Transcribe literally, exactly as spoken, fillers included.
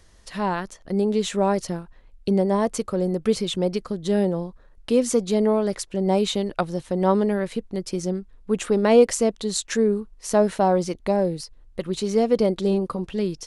Hart, an English writer, in an article in the British Medical Journal, gives a general explanation of the phenomena of hypnotism, which we may accept as true so far as it goes, but which is evidently incomplete.